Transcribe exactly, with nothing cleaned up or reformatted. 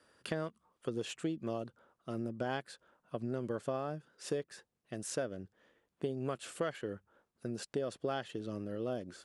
Count for the street mud on the backs of number five, six, and seven being much fresher than the stale splashes on their legs.